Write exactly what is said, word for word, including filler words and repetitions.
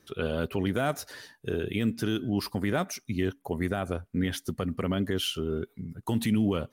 a atualidade. Entre os convidados e a convidada neste Pano para Mangas continua